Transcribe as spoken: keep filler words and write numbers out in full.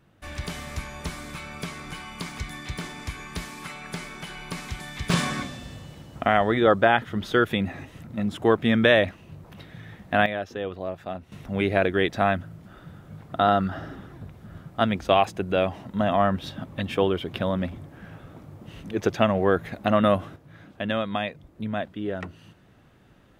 All right, we are back from surfing in Scorpion Bay, and I gotta say it was a lot of fun. We had a great time. Um, I'm exhausted though. My arms and shoulders are killing me. It's a ton of work. I don't know. I know it might. You might be um,